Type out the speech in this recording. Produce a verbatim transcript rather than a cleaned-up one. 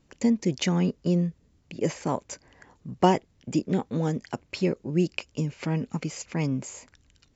tend to join in the assault but did not want appear weak in front of his friends.